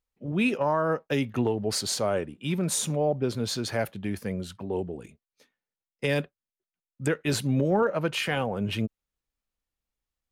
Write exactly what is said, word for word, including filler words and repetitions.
we are a global society. Even small businesses have to do things globally. And there is more of a challenge in